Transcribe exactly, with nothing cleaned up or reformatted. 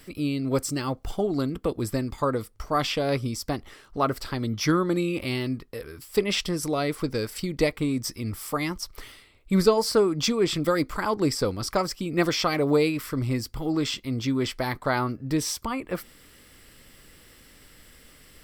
in what's now Poland, but was then part of Prussia. He spent a lot of time in Germany and finished his life with a few decades in France. He was also Jewish, and very proudly so. Moszkowski never shied away from his Polish and Jewish background, despite a